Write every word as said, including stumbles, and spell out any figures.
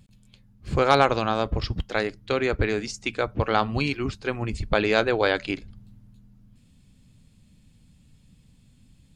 Fue galardonado por su trayectoria periodística por la Muy Ilustre Municipalidad de Guayaquil.